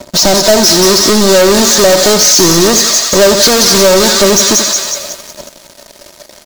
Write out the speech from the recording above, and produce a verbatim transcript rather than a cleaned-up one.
sometimes used in very flattered series. Rachel is very tasty.